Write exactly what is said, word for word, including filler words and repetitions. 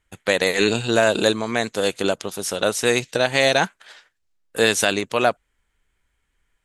Esperé el, la- el momento de que la profesora se distrajera, eh, salí por la